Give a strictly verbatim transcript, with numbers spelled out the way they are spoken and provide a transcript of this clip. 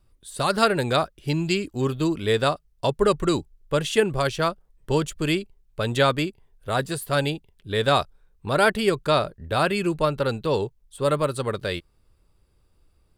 సాధారణంగా హిందీ, ఉర్దూ లేదా అప్పుడప్పుడు పర్షియన్ భాష, భోజ్పురి, పంజాబీ, రాజస్థానీ లేదా మరాఠీ యొక్క డారీ రూపాంతరంతో స్వరపరచబడతాయి.